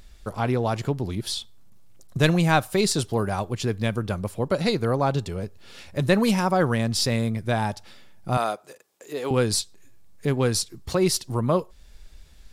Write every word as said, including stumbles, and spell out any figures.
or ideological beliefs. Then we have faces blurred out, which they've never done before, but hey, they're allowed to do it. And then we have Iran saying that uh, it was it was placed remote